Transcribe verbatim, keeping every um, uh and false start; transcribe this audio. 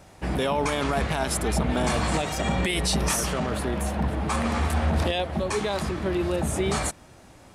They all ran right past us. I'm mad. Like some bitches. Let's show them our seats. Yep, but we got some pretty lit seats.